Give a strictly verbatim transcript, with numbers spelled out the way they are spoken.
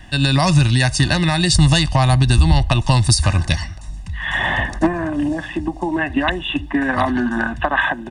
العذر اللي يعطيه الامن علاش نضيقوا على العباد هذوما ونقلقوهم في السفر نتاعهم. ميرسي بوكو مهدي، عايشك على الطرح